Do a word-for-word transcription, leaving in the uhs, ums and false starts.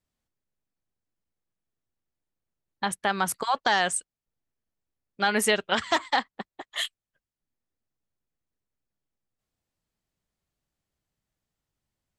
Hasta mascotas. No, no es cierto.